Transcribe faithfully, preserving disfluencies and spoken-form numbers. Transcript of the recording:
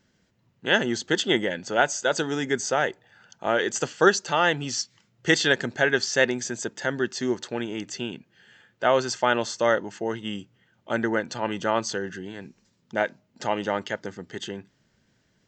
Yeah, he was pitching again, so that's that's a really good sight. Uh, it's the first time he's pitched in a competitive setting since September second of twenty eighteen. That was his final start before he underwent Tommy John surgery, and that Tommy John kept him from pitching